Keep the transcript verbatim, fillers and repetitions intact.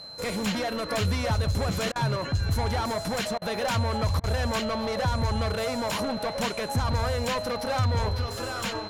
Que es invierno todo el día, después verano. Follamos puestos de gramos, nos corremos, nos miramos, nos reímos juntos porque estamos en otro tramo.